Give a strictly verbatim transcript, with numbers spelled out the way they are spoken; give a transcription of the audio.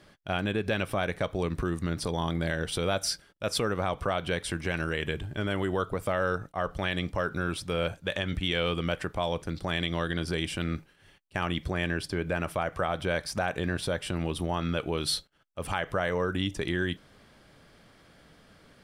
uh, and it identified a couple improvements along there. So that's that's sort of how projects are generated. And then we work with our our planning partners, the the M P O, the Metropolitan Planning Organization, county planners, to identify projects. That intersection was one that was of high priority to Erie.